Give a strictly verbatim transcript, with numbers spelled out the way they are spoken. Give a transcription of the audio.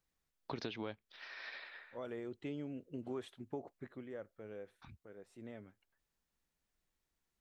Curtas bué. Olha, eu tenho um um gosto um pouco peculiar para, para cinema.